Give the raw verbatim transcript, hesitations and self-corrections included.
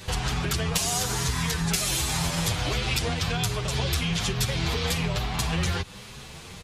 than they are here tonight. Waiting right now for the Hokies to take the wheel. They are